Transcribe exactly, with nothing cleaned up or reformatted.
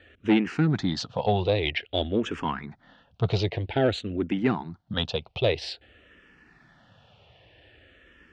The infirmities of old age are mortifying, because a comparison with the young may take place.